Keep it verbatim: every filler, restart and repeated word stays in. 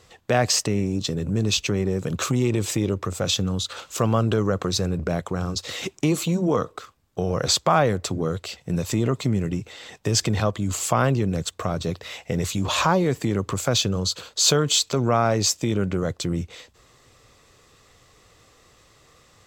backstage and administrative and creative theater professionals from underrepresented backgrounds. If you work or aspire to work in the theater community, this can help you find your next project. And if you hire theater professionals, search the RISE Theater Directory